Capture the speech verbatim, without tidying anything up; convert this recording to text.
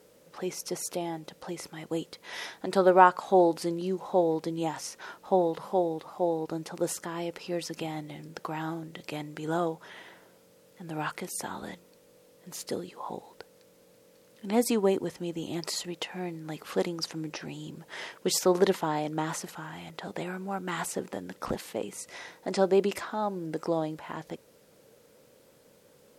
place to stand, to place my weight, until the rock holds and you hold, and yes, hold, hold, hold, until the sky appears again and the ground again below, and the rock is solid, and still you hold. And as you wait with me, the answers return like flittings from a dream, which solidify and massify until they are more massive than the cliff face, until they become the glowing path